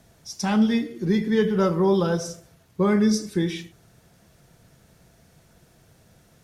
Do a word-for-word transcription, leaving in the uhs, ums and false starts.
Stanley recreated her role as Bernice Fish.